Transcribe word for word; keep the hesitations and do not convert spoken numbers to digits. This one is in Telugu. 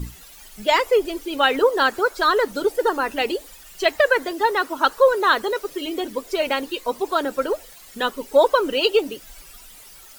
గ్యాస్ ఏజెన్సీ వాళ్ళు నాతో చాలా దురుసుగా మాట్లాడి, చట్టబద్ధంగా నాకు హక్కు ఉన్న అదనపు సిలిండర్ బుక్ చేయడానికి ఒప్పుకోనప్పుడు నాకు కోపం రేగింది.